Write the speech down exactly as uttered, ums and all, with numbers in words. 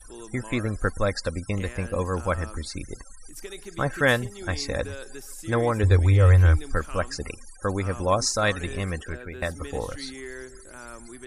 Here feeling perplexed, I began to think over what had preceded. My friend, I said, no wonder that we are in a perplexity, for we have lost sight of the image which we had before us.